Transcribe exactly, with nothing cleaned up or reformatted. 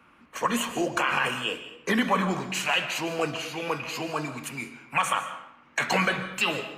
For this whole Ghana here, anybody who will try throw money, throw money, throw money with me, Master, a combat deal.